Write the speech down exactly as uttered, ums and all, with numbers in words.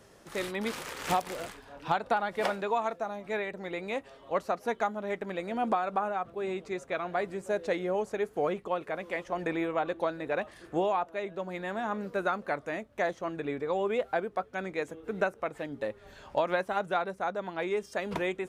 Cell में भी आप हर तरह के बंदे को हर तरह के रेट मिलेंगे और सबसे कम रेट मिलेंगे। मैं बार बार आपको यही चीज़ कह रहा हूँ भाई, जिससे चाहिए हो सिर्फ वही कॉल करें, कैश ऑन डिलीवरी वाले कॉल नहीं करें। वो आपका एक दो महीने में हम इंतज़ाम करते हैं कैश ऑन डिलीवरी का, वो भी अभी पक्का नहीं कह सकते, दस परसेंट है। और वैसे आप ज़्यादा से ज़्यादा मंगाइए, इस टाइम रेट